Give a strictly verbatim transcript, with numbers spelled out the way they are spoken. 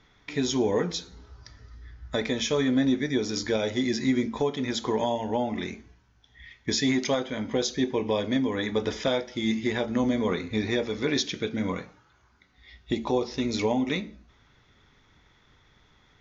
his words. I can show you many videos. This guy, he is even quoting his Quran wrongly. You see, he tried to impress people by memory, but the fact he, he have no memory. He, he have a very stupid memory. He quote things wrongly.